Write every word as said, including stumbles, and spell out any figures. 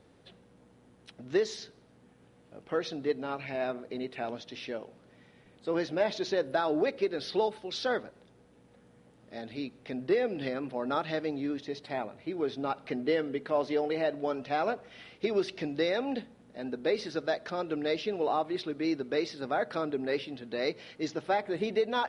This person did not have any talents to show. So his master said, "Thou wicked and slothful servant." And he condemned him for not having used his talent. He was not condemned because he only had one talent. He was condemned, and the basis of that condemnation will obviously be the basis of our condemnation today, is the fact that he did not